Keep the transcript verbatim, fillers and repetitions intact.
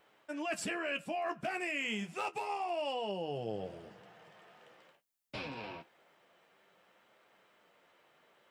And let's hear it for Benny the Bull.